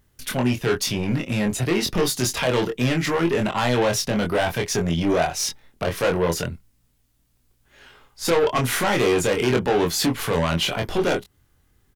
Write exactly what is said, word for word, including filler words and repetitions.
twenty thirteen, and today's post is titled Android and iOS Demographics in the U S by Fred Wilson. So on Friday, as I ate a bowl of soup for lunch, I pulled out